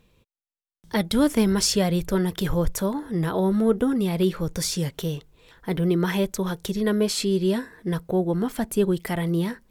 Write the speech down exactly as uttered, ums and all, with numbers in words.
Andũ othe maciarĩtwo na kĩhoto na o mũndũ nĩ arĩ ihoto ciake. Andũ nĩ mahetwo hakiri na meciria na kwoguo mabatie gũikarania